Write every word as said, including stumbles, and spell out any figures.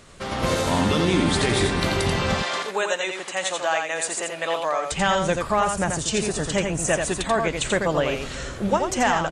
On the news station. With a new potential diagnosis in Middleborough, towns across Massachusetts are taking steps to target Tripoli. One town